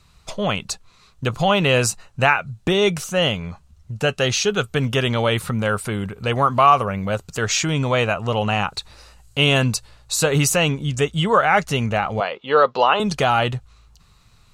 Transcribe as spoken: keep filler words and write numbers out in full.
point. The point is that big thing that they should have been getting away from their food, they weren't bothering with, but they're shooing away that little gnat. And so he's saying that you are acting that way. You're a blind guide